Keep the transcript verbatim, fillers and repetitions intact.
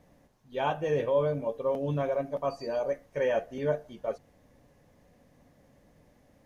Ya desde joven mostró una gran capacidad creativa y pasión.